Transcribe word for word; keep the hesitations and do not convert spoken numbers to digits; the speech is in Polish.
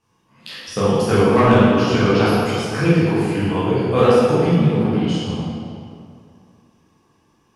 Są obserwowane od dłuższego czasu przez krytyków filmowych oraz opinię publiczną